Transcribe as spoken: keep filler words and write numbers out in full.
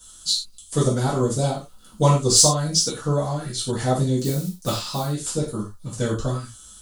For the matter of that, one of the signs that her eyes were having again the high flicker of their prime.